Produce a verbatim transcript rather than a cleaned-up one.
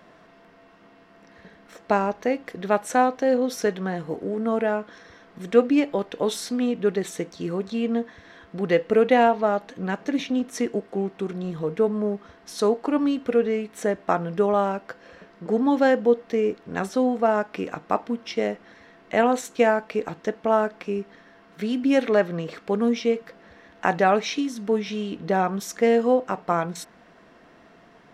V pátek dvacátého sedmého února v době od osmi do deseti hodin bude prodávat na tržnici u Kulturního domu soukromý prodejce pan Dolák gumové boty, nazouváky a papuče, elastiáky a tepláky, výběr levných ponožek a další zboží dámského a pánského.